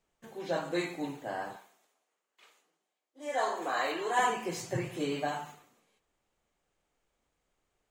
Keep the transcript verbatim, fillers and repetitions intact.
Cosa vuoi contare? Era ormai l'orario che stricheva.